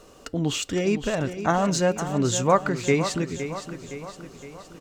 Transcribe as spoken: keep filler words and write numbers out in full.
onderstrepen en het aanzetten van de zwakke geestelijke